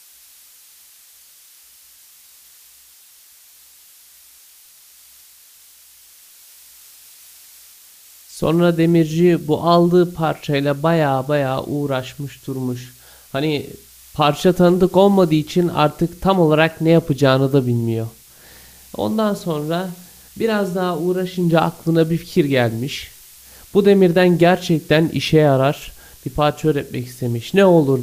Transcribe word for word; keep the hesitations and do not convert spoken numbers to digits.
Sonra demirci bu aldığı parçayla baya baya uğraşmış durmuş. Hani parça tanıdık olmadığı için artık tam olarak ne yapacağını da bilmiyor. Ondan sonra biraz daha uğraşınca aklına bir fikir gelmiş. Bu demirden gerçekten işe yarar bir parça üretmek istemiş. Ne olur